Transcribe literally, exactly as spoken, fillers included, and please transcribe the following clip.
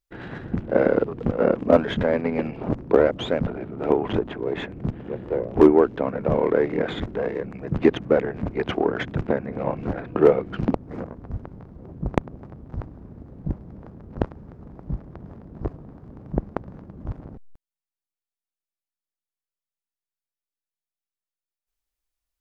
uh, uh, understanding and perhaps sympathy to the whole situation. But we worked on it all day yesterday, and it gets better and it gets worse depending on the drugs.